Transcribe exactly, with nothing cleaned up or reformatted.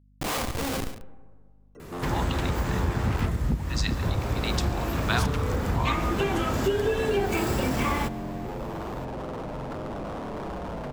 What is it that you, you need to warn about?